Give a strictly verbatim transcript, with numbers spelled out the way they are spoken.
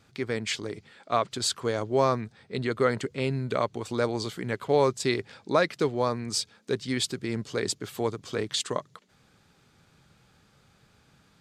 eventually up to square one, and you're going to end up with levels of inequality like the ones that used to be in place before the plague struck.